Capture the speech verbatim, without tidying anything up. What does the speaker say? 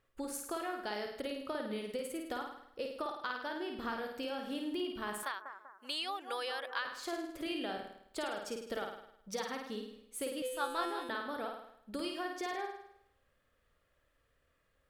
ପୁଷ୍କର ଗାୟତ୍ରୀଙ୍କ ନିର୍ଦ୍ଦେଶିତ ଏକ ଆଗାମୀ ଭାରତୀୟ ହିନ୍ଦୀ ଭାଷା ନିଓ ନୋୟର ଆକ୍ସନ୍ ଥ୍ରିଲର ଚଳଚ୍ଚିତ୍ର, ଯାହାକି ସେହି ସମାନ ନାମର ଦୁଇ ହଜାର